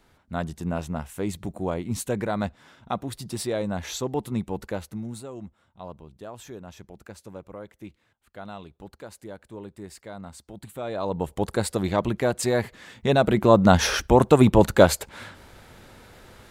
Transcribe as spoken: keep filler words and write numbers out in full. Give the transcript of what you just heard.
Nájdete nás na Facebooku aj Instagrame a pustite si aj náš sobotný podcast Múzeum alebo ďalšie naše podcastové projekty v kanáli Podcasty Aktuality bodka es ká, na Spotify alebo v podcastových aplikáciách. Je napríklad náš športový podcast